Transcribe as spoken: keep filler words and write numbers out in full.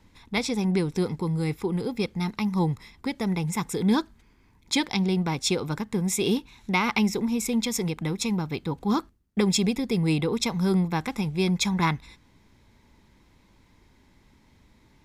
đã trở thành biểu tượng của người phụ nữ Việt Nam anh hùng quyết tâm đánh giặc giữ nước. Trước anh linh bà Triệu và các tướng sĩ đã anh dũng hy sinh cho sự nghiệp đấu tranh bảo vệ Tổ quốc, đồng chí Bí thư Tỉnh ủy Đỗ Trọng Hưng và các thành viên trong đoàn